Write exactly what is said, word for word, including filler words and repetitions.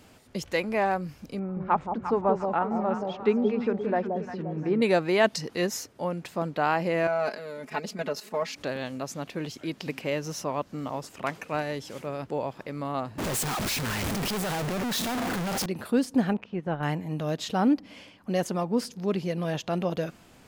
Ich denke, ihm haftet sowas an, was stinkig und vielleicht ein bisschen weniger wert ist. Und von daher äh, kann ich mir das vorstellen, dass natürlich edle Käsesorten aus Frankreich oder wo auch immer besser abschneiden. Käserei Birkenstock gehört zu den größten Handkäsereien in Deutschland. Und erst im August wurde hier ein neuer Standort